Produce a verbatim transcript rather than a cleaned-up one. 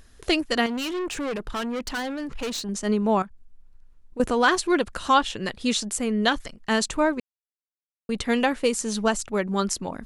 think that I needn't intrude upon your time and patience any more. With a last word of caution that he should say nothing as to our we turned our faces westward once more.